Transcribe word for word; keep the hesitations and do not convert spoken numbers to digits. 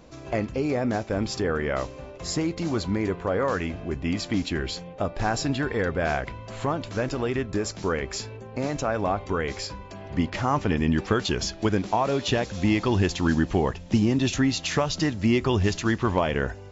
and A M F M stereo. Safety was made a priority with these features: a passenger airbag, front ventilated disc brakes, anti-lock brakes. Be confident in your purchase with an AutoCheck Vehicle History Report, the industry's trusted vehicle history provider.